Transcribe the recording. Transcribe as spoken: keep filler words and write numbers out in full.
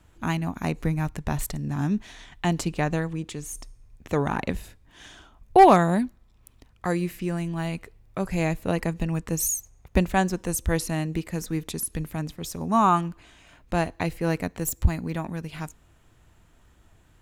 I know I bring out the best in them, and together we just thrive. Or are you feeling like, okay, I feel like I've been with this, been friends with this person because we've just been friends for so long, but I feel like at this point we don't really have